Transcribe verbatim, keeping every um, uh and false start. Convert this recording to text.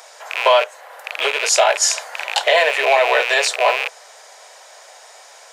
but look at the size. And if you want to wear this one,